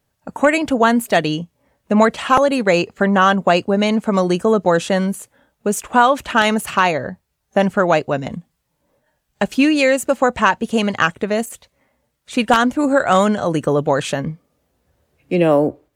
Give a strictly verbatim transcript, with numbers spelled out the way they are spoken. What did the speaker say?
According to one study, the mortality rate for non-white women from illegal abortions was twelve times higher than for white women. A few years before Pat became an activist, she'd gone through her own illegal abortion. You know,